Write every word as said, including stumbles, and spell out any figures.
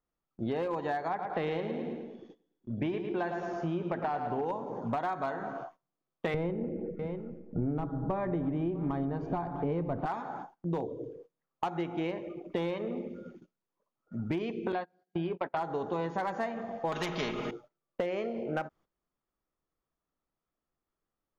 ये हो जाएगा टेन बी प्लस सी बटा दो बराबर टेन टेन नब्बे डिग्री माइनस का ए बटा दो। अब देखिए टेन बी प्लस सी बटा दो तो ऐसा कैसा है, और देखिए टेन